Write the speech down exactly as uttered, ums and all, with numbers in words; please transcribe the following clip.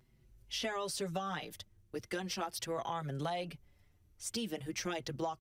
Cheryl survived, with gunshots to her arm and leg. Stephen, who tried to block